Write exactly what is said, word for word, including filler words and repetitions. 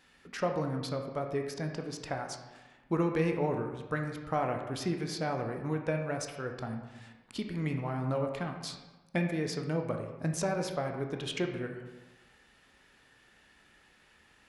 troubling himself about the extent of his task, would obey orders, bring his product, receive his salary, and would then rest for a time, keeping meanwhile no accounts, envious of nobody, and satisfied with the distributor